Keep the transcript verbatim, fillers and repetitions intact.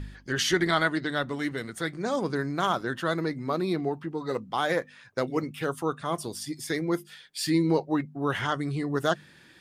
they're shitting on everything I believe in. It's like, no, they're not. They're trying to make money and more people are going to buy it that wouldn't care for a console. See, same with seeing what we, we're having here with that.